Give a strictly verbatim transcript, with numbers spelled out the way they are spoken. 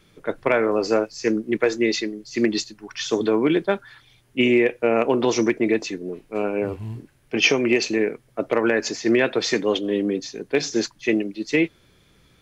как правило, за семь, не позднее семидесяти двух часов до вылета, и э, он должен быть негативным. Э, угу. Причем, если отправляется семья, то все должны иметь тест, за исключением детей.